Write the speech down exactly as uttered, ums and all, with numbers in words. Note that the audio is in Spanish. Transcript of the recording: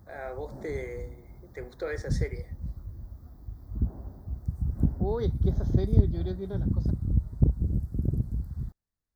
a vos te, te gustó esa serie? Uy, es que esa serie yo creo que una de las cosas